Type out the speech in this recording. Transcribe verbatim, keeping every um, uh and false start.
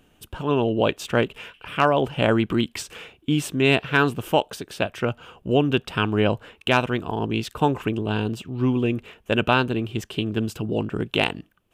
Pelennor Whitestrike, Harald Hairy Breeks, Ysmir, Hans the Fox, et cetera, wandered Tamriel, gathering armies, conquering lands, ruling, then abandoning his kingdoms to wander again.